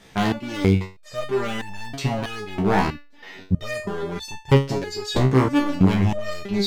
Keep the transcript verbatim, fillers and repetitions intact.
ninety-eight, February nineteen ninety-one, Deadpool was depicted as a supervillain when he made his